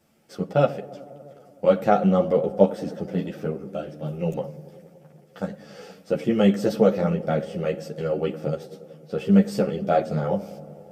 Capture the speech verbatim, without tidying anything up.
So we're perfect. Work out a number of boxes completely filled with bags by Norma. Okay, so if she makes, let's work out how many bags she makes in a week first. So if she makes seventeen bags an hour,